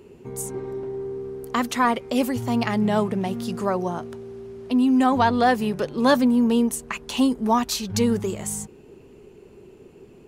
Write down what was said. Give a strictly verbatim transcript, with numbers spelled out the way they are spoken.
I've tried everything I know to make you grow up. And you know I love you, but loving you means I can't watch you do this.